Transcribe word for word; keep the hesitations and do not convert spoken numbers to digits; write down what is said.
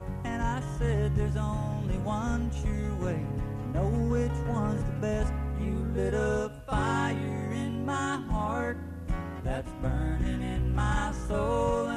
And I said there's only one true way to know which one's the best. You lit a fire in my heart that's burning in my soul.